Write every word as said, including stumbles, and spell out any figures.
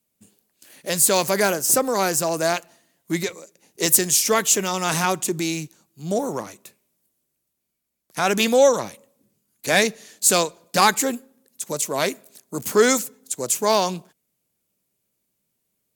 And so if I got to summarize all that, we get it's instruction on how to be more right. How to be more right. Okay? So doctrine, it's what's right. Reproof, it's what's wrong.